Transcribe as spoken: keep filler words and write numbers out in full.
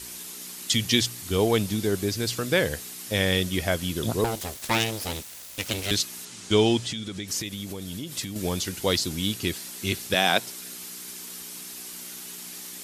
to just go and do their business from there. And you have either roads or friends, and you can just go to the big city when you need to, once or twice a week, if if that.